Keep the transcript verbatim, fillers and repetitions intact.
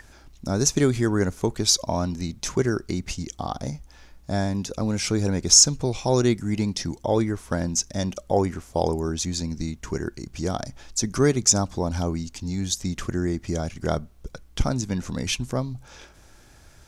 Now this video here we're going to focus on the Twitter A P I, and I'm going to show you how to make a simple holiday greeting to all your friends and all your followers using the Twitter A P I. It's a great example on how you can use the Twitter A P I to grab tons of information from.